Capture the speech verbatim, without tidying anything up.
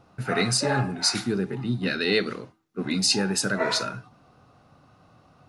Referencia al municipio de Velilla de Ebro, provincia de Zaragoza.